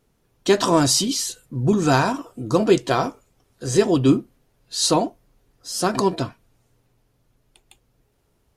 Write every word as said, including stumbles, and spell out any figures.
quatre-vingt-six boulevard Gambetta, zéro deux, cent Saint-Quentin